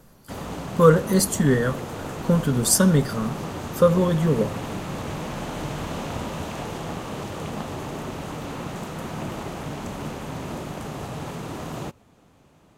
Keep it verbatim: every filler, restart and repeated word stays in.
Paul Estuaire, comte de Saint-Mégrin, favori du roi.